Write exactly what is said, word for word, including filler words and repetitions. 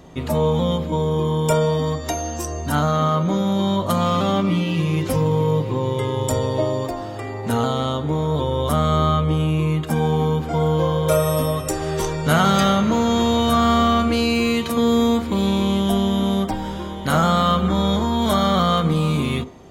阿弥陀佛，南无阿弥陀佛，南无阿弥陀佛，南无阿弥陀佛，南无。